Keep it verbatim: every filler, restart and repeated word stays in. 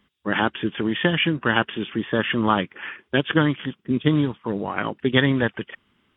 Perhaps it's a recession, perhaps it's recession-like. That's going to continue for a while, beginning that the